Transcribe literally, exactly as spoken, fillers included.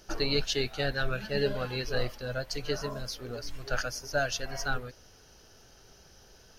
وقتی یک شرکت عملکرد مالی ضعیف دارد چه کسی مسئول است؟ متخصص ارشد سرمایه‌گذاری